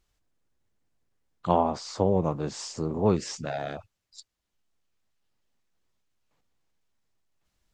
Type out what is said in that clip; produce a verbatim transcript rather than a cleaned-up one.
ああ、そうなんです。すごいですね。